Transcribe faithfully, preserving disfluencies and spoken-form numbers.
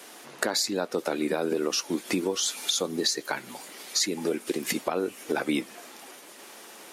Casi la totalidad de los cultivos son de secano, siendo el principal la vid.